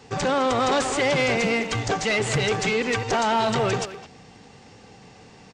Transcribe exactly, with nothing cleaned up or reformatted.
से जैसे गिरता हो